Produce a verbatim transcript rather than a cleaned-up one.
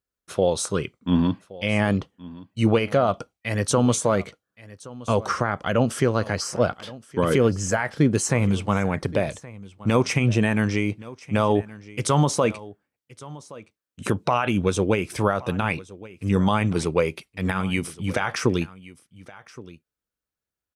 fall asleep. Mm-hmm. And mm-hmm. you wake up and it's almost like, and it's almost oh like, crap, I don't feel like oh, I slept. I, don't feel, right. I feel exactly the same as when I went to bed. No change in energy. No, change no in energy. It's almost like no, it's almost like your body was awake throughout the night and your mind was awake, and now you've you've actually you've you've actually